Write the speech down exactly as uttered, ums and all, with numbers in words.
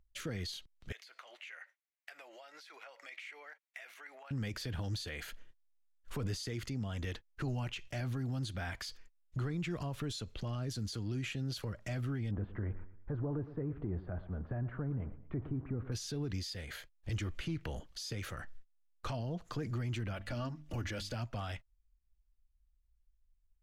Trace, it's a culture, and the ones who help make sure everyone makes it home safe. For the safety-minded who watch everyone's backs, Grainger offers supplies and solutions for every industry, as well as safety assessments and training to keep your facilities safe and your people safer. Call, click Grainger dot com, or just stop by.